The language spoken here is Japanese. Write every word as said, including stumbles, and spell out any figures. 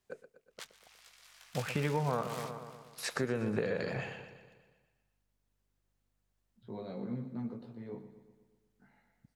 お昼ご飯作るんで、そうだ、俺もなんか食べよう。